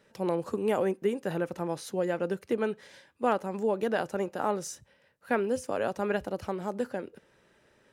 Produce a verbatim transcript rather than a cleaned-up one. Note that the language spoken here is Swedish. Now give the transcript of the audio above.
honom sjunga. Och det är inte heller för att han var så jävla duktig. Men bara att han vågade. Att han inte alls skämdes för det. Att han berättade att han hade skämt.